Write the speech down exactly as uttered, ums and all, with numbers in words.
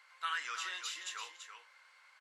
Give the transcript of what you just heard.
当然，有些人祈求